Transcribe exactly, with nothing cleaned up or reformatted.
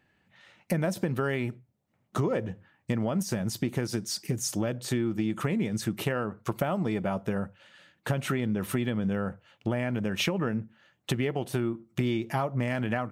And that's been very good in one sense, because it's it's led to the Ukrainians, who care profoundly about their country and their freedom and their land and their children, to be able to be outmanned and out